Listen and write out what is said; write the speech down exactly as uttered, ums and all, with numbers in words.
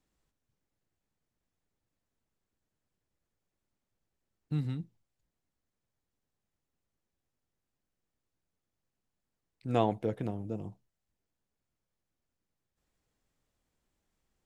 Uhum. Não, pior que não, ainda não.